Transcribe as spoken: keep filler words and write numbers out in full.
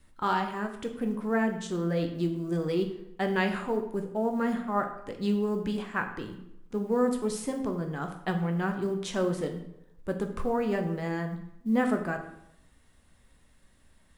I have to congratulate you, Lily, and I hope with all my heart that you will be happy." The words were simple enough and were not ill-chosen, but the poor young man never got